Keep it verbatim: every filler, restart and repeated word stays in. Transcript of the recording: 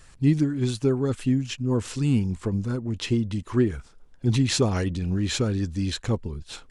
neither is there refuge nor fleeing from that which he decreeth. And he sighed and recited these couplets.